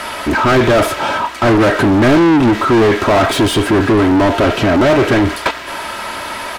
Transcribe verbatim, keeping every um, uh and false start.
In high def, I recommend you create proxies if you're doing multicam editing,